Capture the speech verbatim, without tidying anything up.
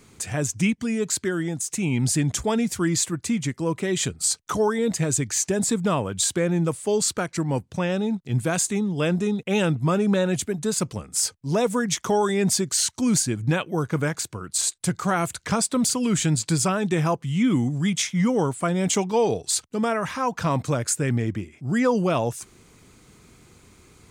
has deeply experienced teams in twenty-three strategic locations. Corient has extensive knowledge spanning the full spectrum of planning, investing, lending, and money management disciplines. Leverage Corient's exclusive network of experts to craft custom solutions designed to help you reach your financial goals, no matter how complex they may be. Real wealth